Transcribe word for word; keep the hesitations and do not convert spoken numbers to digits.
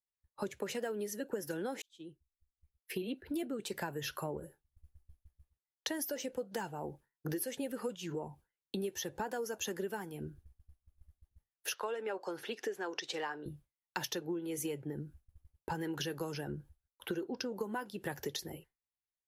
Choć posiadał niezwykłe zdolności, Filip nie był ciekawy szkoły. Często się poddawał, gdy coś nie wychodziło i nie przepadał za przegrywaniem. W szkole miał konflikty z nauczycielami, a szczególnie z jednym, panem Grzegorzem, który uczył go magii praktycznej.